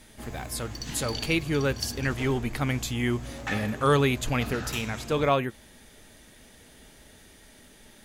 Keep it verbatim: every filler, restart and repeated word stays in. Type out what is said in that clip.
for that. So, so Kate Hewlett's interview will be coming to you in early twenty thirteen. I've still got all your